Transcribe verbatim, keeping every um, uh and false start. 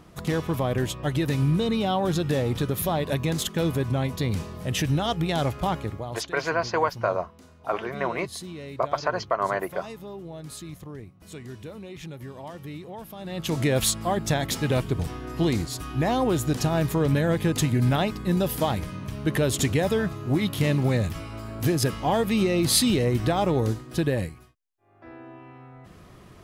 Care providers are giving many hours a day to the fight against COVID nineteen and should not be out of pocket while Després de la seva estada al Regne Unit, va passar a Hispanoamèrica. So your donation of your R V or financial gifts are tax deductible. Please, now is the time for America to unite in the fight, because together we can win. Visit R V A C A dot org today.